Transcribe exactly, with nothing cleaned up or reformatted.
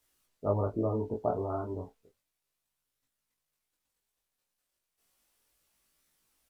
lavorativamente parlando.